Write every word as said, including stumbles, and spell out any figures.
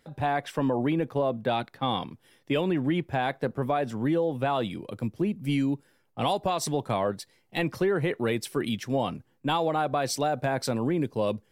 Packs from arena club dot com, the only repack that provides real value, a complete view on all possible cards, and clear hit rates for each one. Now when I buy slab packs on Arena Club,